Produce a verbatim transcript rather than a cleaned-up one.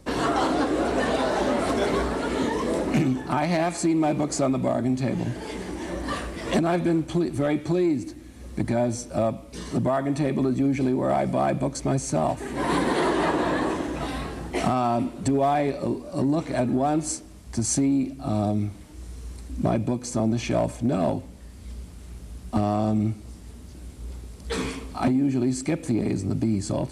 I have seen my books on the bargain table. And I've been ple- very pleased because uh, the bargain table is usually where I buy books myself. Uh, do I uh, look at once to see um, my books on the shelf? No. Um, I usually skip the A's and the B's altogether.